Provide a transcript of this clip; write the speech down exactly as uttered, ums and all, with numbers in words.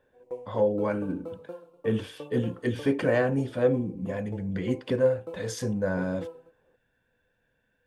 هو ال... الف... ال- الفكرة يعني فاهم، يعني من بعيد كده تحس ان